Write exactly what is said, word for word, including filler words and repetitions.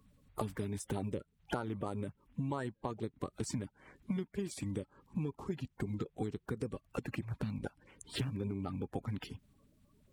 ꯑꯐꯒꯥꯅꯤꯁꯇꯥꯟꯗ ꯇꯥꯂꯤꯕꯥꯟꯅ ꯃꯥꯏ ꯄꯥꯛꯂꯛꯄ ꯑꯁꯤꯅ ꯅꯨꯄꯤꯁꯤꯡꯗ ꯃꯈꯣꯏꯒꯤ ꯇꯨꯡꯗ ꯑꯣꯏꯔꯛꯀꯗꯕ ꯑꯗꯨꯒꯤ ꯃꯇꯥꯡꯗ ꯌꯥꯝꯅ ꯅꯨꯡꯅꯥꯡꯕ ꯄꯣꯛꯍꯟꯈꯤ꯫